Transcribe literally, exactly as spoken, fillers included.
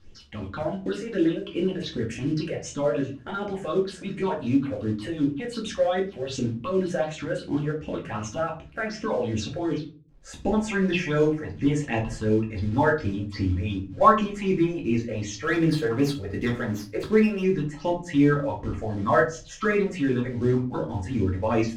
dot com or see the link in the description to get started. And Apple folks, we've got you covered too. Hit subscribe for some bonus extras on your podcast app. Thanks for all your support. Sponsoring the show for this episode is Marquee T V. Marquee T V is a streaming service with a difference. It's bringing you the top tier of performing arts straight into your living room or onto your device.